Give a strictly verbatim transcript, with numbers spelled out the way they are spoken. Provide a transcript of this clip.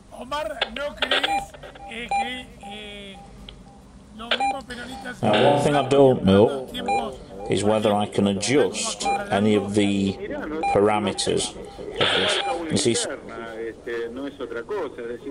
Omar, ¿no crees eh, que eh, los mismos peronistas... Now, one thing I don't know is whether I can adjust any of the parameters of this. You see,